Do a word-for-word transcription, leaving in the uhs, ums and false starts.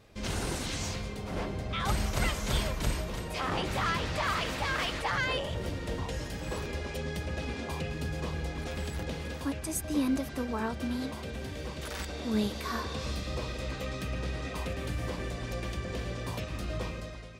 I'll crush you! Die, die, die, die, die! What does the end of the world mean? Wake up.